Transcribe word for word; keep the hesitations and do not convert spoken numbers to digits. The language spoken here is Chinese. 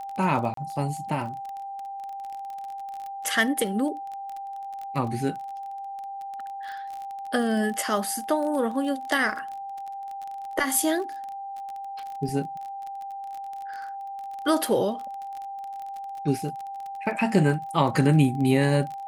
大吧，算是大。长颈鹿。啊，不是。呃，草食动物，然后又大。大象。不是。骆驼。不是。它它可能哦，可能你你的